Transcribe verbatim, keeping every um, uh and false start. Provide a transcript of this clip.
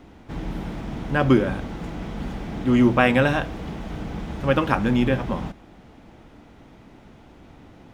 น่าเบื่ออยู่ๆไปงั้นแล้วฮะทำไมต้องถามเรื่องนี้ด้วยครับหมอ